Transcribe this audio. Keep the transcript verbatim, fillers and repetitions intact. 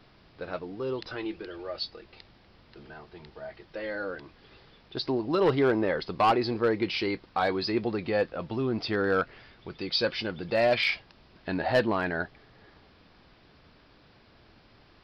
that have a little tiny bit of rust, like the mounting bracket there, and just a little here and there. So the body's in very good shape. I was able to get a blue interior with the exception of the dash and the headliner.